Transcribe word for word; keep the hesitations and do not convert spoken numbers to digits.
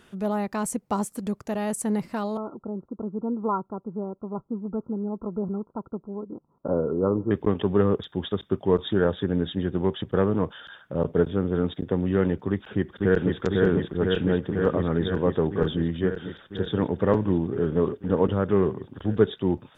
byla jakási past, do které se nechal ukrajinský prezident vlákat, že to vlastně vůbec nemělo proběhnout takto původně? Já vím, že kolem toho bude spousta spekulací, ale já si nemyslím, že to bylo připraveno. Prezident Zelenský tam udělal několik chyb, které dneska se začínají teprve analyzovat a ukazují, že přece jenom opravdu neodhadl vůbec tu